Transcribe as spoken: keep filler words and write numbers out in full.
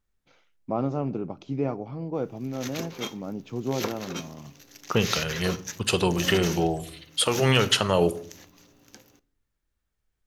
많은 사람들을 막 기대하고 한 거에 반면에 조금 많이 저조하지 않았나. 그러니까요. 이게 뭐 저도 이제 뭐 설국열차나 옥-